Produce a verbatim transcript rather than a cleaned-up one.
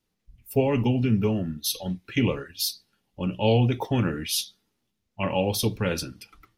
Four golden domes on pillars on all the corners are also present.